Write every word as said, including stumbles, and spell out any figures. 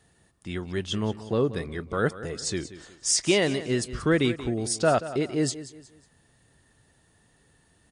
The original clothing, your birthday suit. Skin is pretty cool stuff. It is